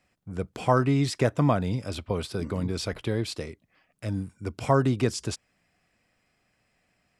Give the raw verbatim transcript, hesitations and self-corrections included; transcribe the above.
the parties get the money as opposed to going to the Secretary of State, and the party gets to